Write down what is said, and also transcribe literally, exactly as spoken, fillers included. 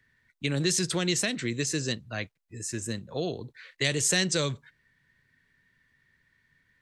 you know, and this is twentieth century. This isn't like, this isn't old. They had a sense of